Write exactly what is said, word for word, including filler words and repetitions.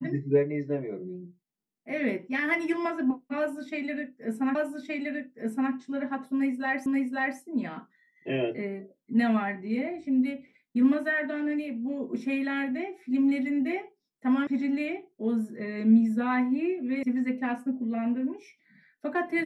dizilerini izlemiyorum yani. Evet, yani hani Yılmaz'ı bazı şeyleri, sanat, bazı şeyleri sanatçıları hatırına izlersin, izlersin ya. Evet. E, ne var diye. Şimdi Yılmaz Erdoğan hani bu şeylerde, filmlerinde tamam pirili, o e, mizahi ve sivri zekasını kullandırmış. Fakat